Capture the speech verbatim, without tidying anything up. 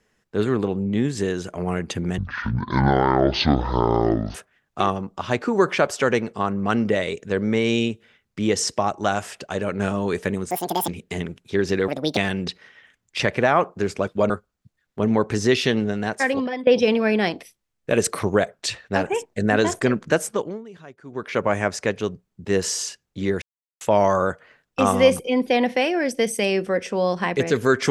those were little newses I wanted to mention. And I also have um, a haiku workshop starting on Monday. There may be a spot left. I don't know if anyone's listening to this and, and hears it over the weekend. Check it out. There's like one or one more position, then that's starting full. Monday, January ninth. That is correct. That okay. is, and that Fantastic. is gonna. That's the only haiku workshop I have scheduled this year so far. Is um, this in Santa Fe or is this a virtual hybrid? It's a virtual.